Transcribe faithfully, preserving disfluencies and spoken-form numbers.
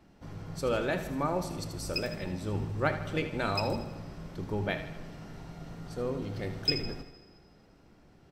So the left mouse is to select and zoom. Right click now to go back. So you can click the